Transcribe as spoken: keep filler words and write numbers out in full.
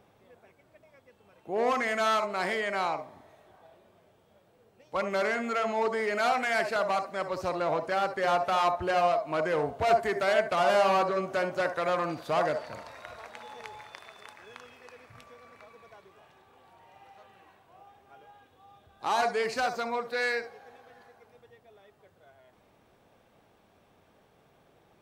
कोण येणार नाही येणार, पण नरेंद्र मोदी येणार नाही अशा बातम्या पसरल्या होत्या. ते आता आपल्या मध्ये उपस्थित आहे. टाळ्या वाजवून त्यांचं कडाडून स्वागत करा. आज देशासमोरचे